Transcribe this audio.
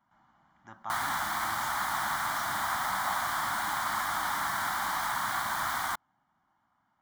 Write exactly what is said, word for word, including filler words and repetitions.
The power